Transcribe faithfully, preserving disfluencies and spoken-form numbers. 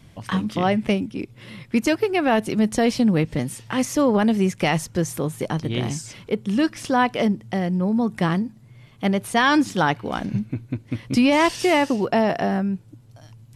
Oh, I'm you. fine, thank you. We're talking about imitation weapons. I saw one of these gas pistols the other yes. day. It looks like an, a normal gun, and it sounds like one. Do you have to have uh, um,